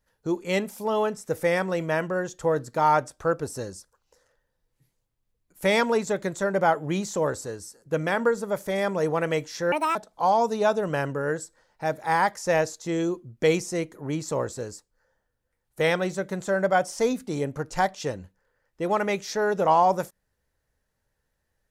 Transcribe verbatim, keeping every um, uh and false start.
who influence the family members towards God's purposes. Families are concerned about resources. The members of a family want to make sure that all the other members have access to basic resources. Families are concerned about safety and protection. They want to make sure that all the